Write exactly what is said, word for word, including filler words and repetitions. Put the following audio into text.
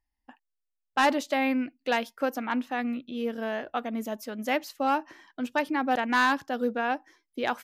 Beide stellen gleich kurz am Anfang ihre Organisation selbst vor und sprechen aber danach darüber, wie auch